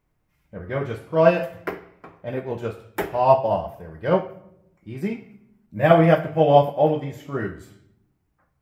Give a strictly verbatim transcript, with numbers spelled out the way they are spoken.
There we go, just pry it, and it will just pop off. There we go, easy. Now we have to pull off all of these screws.